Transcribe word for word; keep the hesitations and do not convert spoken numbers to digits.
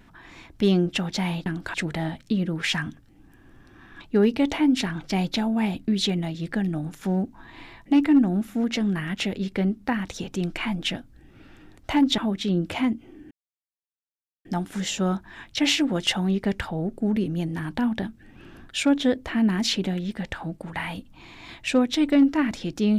并走在上主的驿路上。有一个探长在郊外遇见了一个农夫，那个农夫正拿着一根大铁钉看着。探长靠近一看，农夫说：“这是我从一个头骨里面拿到的。”说着，他拿起了一个头骨来，说：“这根大铁钉